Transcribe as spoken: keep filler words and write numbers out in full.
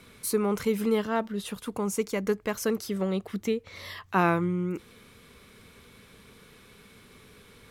se montrer vulnérable, surtout quand on sait qu'il y a d'autres personnes qui vont écouter. Euh,